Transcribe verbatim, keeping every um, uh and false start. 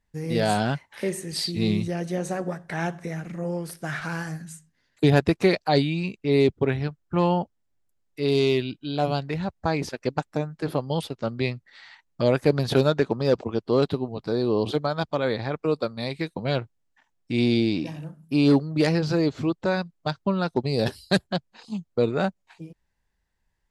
Entonces, Ya, ese sí, sí. ya, ya es aguacate, arroz, tajadas. Fíjate que ahí, eh, por ejemplo, el- la bandeja paisa, que es bastante famosa también. Ahora que mencionas de comida, porque todo esto, como te digo, dos semanas para viajar, pero también hay que comer. Y, Claro. y un viaje se disfruta más con la comida, ¿verdad?